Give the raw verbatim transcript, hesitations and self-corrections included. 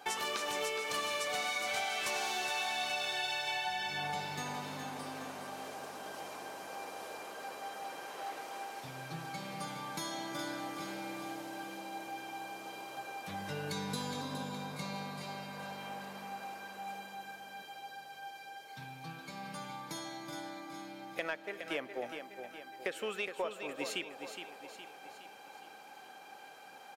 En aquel tiempo, Jesús dijo a sus discípulos: